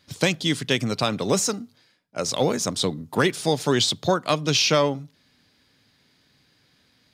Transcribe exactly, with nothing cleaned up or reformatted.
Thank you for taking the time to listen. As always, I'm so grateful for your support of the show.